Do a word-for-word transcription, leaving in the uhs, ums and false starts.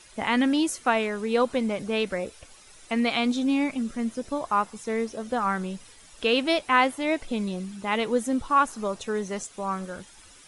The enemy's fire reopened at daybreak, and the engineer and principal officers of the army gave it as their opinion that it was impossible to resist longer.